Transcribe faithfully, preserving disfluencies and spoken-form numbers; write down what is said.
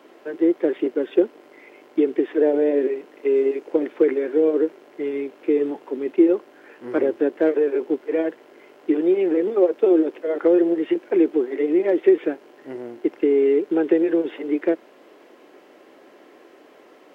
de esta situación y empezar a ver eh, cuál fue el error eh, que hemos cometido uh-huh. para tratar de recuperar y unir de nuevo a todos los trabajadores municipales, porque la idea es esa, uh-huh. este, mantener un sindicato